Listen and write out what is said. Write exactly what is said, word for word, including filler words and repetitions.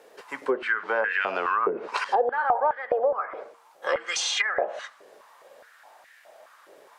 You put your badge on the run. I'm not a run anymore. I'm the sheriff.